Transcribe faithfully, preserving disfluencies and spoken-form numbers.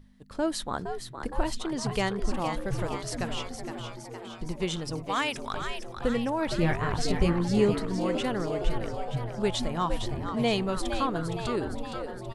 A close one, the question is again put off for further discussion. The division is a wide one. The minority are asked if they will yield to the more general opinion, which they often, nay, most commonly do.